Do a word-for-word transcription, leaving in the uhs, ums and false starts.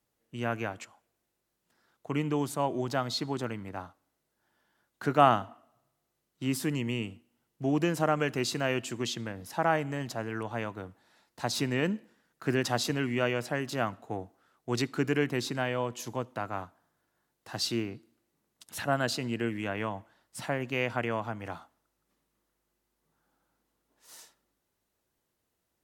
이야기하죠. 고린도후서 오 장 십오 절입니다. 그가 예수님이 모든 사람을 대신하여 죽으심을 살아있는 자들로 하여금 다시는 그들 자신을 위하여 살지 않고 오직 그들을 대신하여 죽었다가 다시 살아나신 이를 위하여 살게 하려 함이라.